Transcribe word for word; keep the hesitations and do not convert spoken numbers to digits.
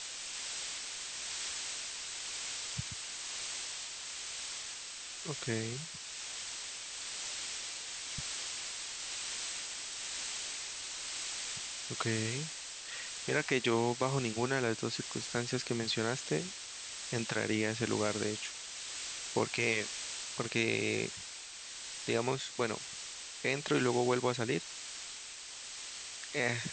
Ok. Ok. Mira que yo bajo ninguna de las dos circunstancias que mencionaste entraría a ese lugar, de hecho. Porque, porque, digamos, bueno, entro y luego vuelvo a salir. Eh,